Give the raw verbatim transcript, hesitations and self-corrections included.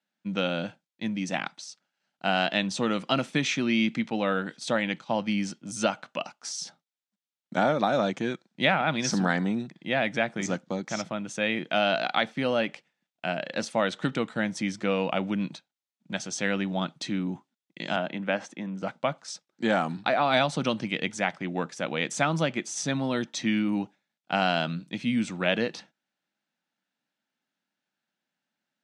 the in these apps. Uh, and sort of unofficially, people are starting to call these Zuck Bucks. I, I like it. Yeah, I mean, it's some rhyming. Yeah, exactly. Zuck Bucks. Kind of fun to say. Uh, I feel like uh, as far as cryptocurrencies go, I wouldn't necessarily want to uh, invest in Zuck Bucks. Yeah. I, I also don't think it exactly works that way. It sounds like it's similar to um, if you use Reddit.